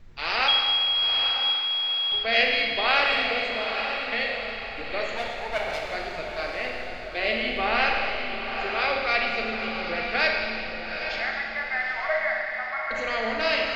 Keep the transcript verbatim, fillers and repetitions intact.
आप पहली बार इस दस वर्ष में जो दस वर्ष होगा भाजपा की सत्ता में पहली बार चुनाव कार्य समिति की बैठक चुनाव होना है।